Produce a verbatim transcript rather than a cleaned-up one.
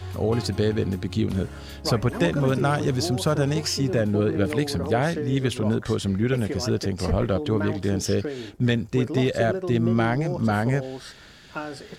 årligt tilbagevendende begivenhed. Så på den måde, nej, jeg vil som sådan ikke sige, at der er noget, i hvert fald ikke som jeg lige vil slå ned på, som lytterne kan sidde og tænke på, hold op, det var virkelig det, han sagde. Men det, det, er, det er mange, mange